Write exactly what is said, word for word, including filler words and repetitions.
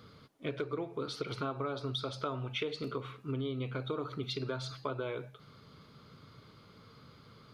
Это группы с разнообразным составом участников, мнения которых не всегда совпадают.